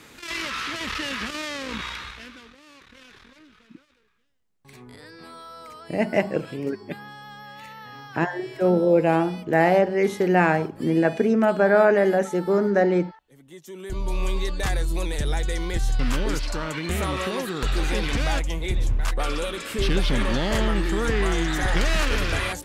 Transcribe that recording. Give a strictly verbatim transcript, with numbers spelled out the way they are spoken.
It swishes home, and the Wildcats lose another. Allora, la R ce l'hai nella prima parola e la seconda lettera. Get you living, but when you die, that's when they like they miss you. The Morris driving in the floater. She is a long three. Good.